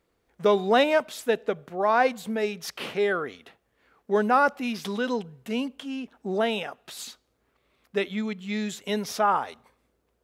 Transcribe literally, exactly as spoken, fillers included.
The lamps that the bridesmaids carried were not these little dinky lamps that you would use inside.